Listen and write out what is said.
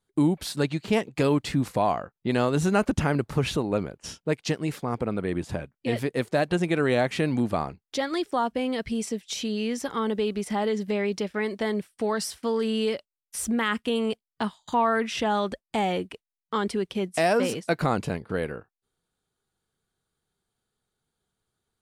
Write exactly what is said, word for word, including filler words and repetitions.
oops, like you can't go too far. You know, this is not the time to push the limits. Like gently flop it on the baby's head. Yeah. If if that doesn't get a reaction, move on. Gently flopping a piece of cheese on a baby's head is very different than forcefully smacking a hard-shelled egg onto a kid's As face. As a content creator,